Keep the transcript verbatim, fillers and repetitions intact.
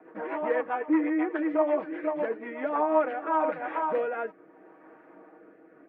یه قدیم شو یه دیار اب دولت